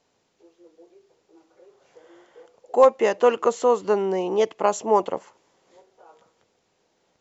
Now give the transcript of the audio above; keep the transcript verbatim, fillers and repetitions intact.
копия только созданные нет просмотров